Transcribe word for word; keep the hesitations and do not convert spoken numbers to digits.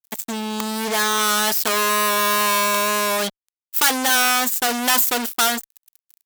si, la, sol, fa, la, sol, la, sol, fa.